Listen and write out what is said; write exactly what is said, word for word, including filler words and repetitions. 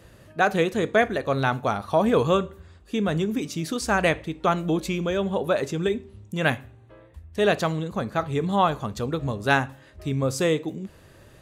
Đã thế thầy Pep lại còn làm quả khó hiểu hơn, khi mà những vị trí sút xa đẹp thì toàn bố trí mấy ông hậu vệ chiếm lĩnh như này. Thế là trong những khoảnh khắc hiếm hoi khoảng trống được mở ra thì em xê cũng